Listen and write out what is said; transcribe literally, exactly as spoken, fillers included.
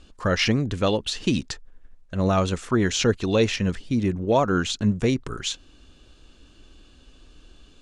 Crushing develops heat and allows a freer circulation of heated waters and vapors.